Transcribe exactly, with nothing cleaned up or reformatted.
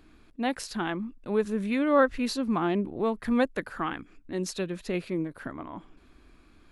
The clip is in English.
Next time, with a view to our peace of mind, we'll commit the crime instead of taking the criminal.